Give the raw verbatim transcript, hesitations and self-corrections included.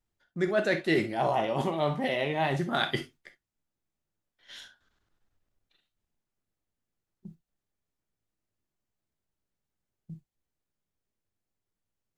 นึกว่าจะเก่งอะไรวะมาแพ้ง่ายใช่ไหม